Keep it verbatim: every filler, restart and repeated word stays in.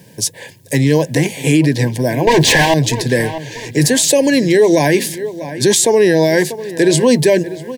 And you know what? They hated him for that. And I want to challenge you today. Is there someone in your life, is there someone in your life that has really done